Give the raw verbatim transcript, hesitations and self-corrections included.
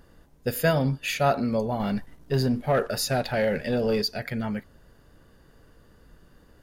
The film, shot in Milan, is in part a satire on Italy's economic.